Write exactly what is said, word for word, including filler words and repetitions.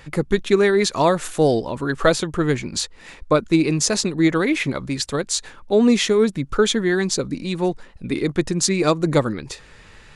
Capitularies are full of repressive provisions, but the incessant reiteration of these threats only shows the perseverance of the evil and the impotency of the government.